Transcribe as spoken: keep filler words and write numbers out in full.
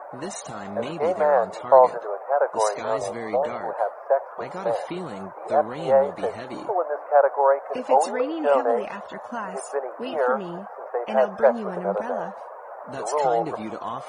This time maybe they're on target. The sky's very dark. I got a feeling the rain will be heavy. If it's raining heavily after class, wait for me, and I'll bring you an umbrella. That's kind of you to offer.